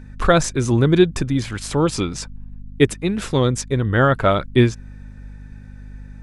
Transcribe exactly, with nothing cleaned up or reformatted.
press is limited to these resources, its influence in America is